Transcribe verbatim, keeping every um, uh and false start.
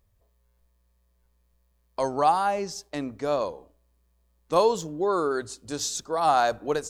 Arise and go. Those words describe what it